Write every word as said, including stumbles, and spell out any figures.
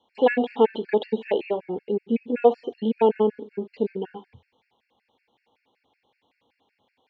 Bislang fand die Göttenverehrung in Byblos, Libanon und Timna